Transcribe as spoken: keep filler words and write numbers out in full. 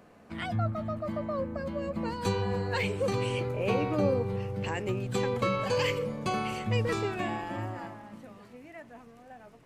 아이고 반응이 참 좋다. 아이고 좋아. 저 비비라도 한번 올라가고.